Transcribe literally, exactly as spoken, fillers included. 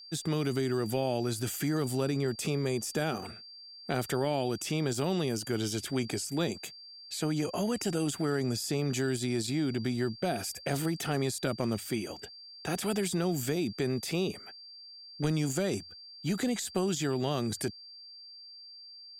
The biggest motivator of all is the fear of letting your teammates down. After all, a team is only as good as its weakest link, so you owe it to those wearing the same jersey as you to be your best every time you step on the field. That's why there's no vape in team. When you vape, you can expose your lungs to